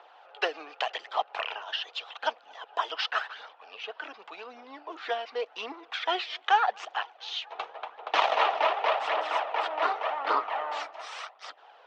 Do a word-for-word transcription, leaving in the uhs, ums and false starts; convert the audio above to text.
Да tylko proszę ciotko, na paluszkach. Oni się krępują i nie możemy im przeszkadzać.